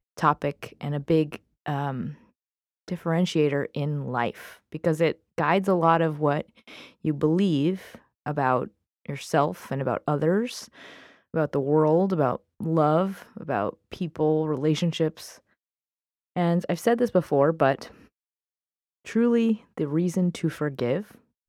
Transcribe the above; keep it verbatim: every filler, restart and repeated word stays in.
topic and a big um, differentiator in life because it guides a lot of what you believe about yourself and about others, about the world, about love, about people, relationships. And I've said this before, but truly the reason to forgive